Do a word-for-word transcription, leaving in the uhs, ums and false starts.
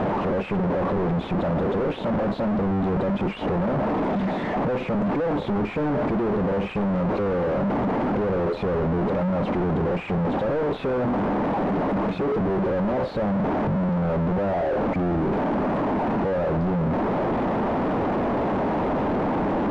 Хорошо проходит сектант, это тоже сам пациент идет отечество, да? Хорошо, первым совершен период обращения до первого тела будет равняться период обращения второго тела. Все это будет равняться два пи по один